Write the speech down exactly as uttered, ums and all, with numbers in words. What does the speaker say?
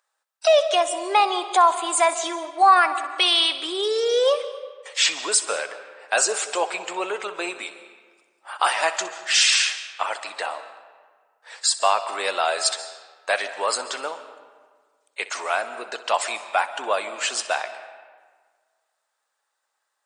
Take as many toffees as you want, baby, she whispered, as if talking to a little baby. I had to shh Aarti down. Spark realized that it wasn't alone. It ran with the toffee back to Ayush's bag.